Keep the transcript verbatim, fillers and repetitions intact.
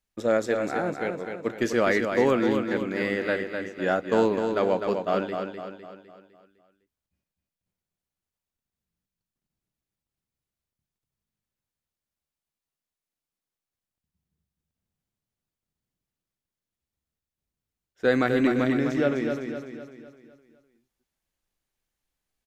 no sabe hacer nada, pero porque se va a ir todo el internet, la electricidad, todo, el agua potable. O sea, imagínense, imagínense, ya lo viste.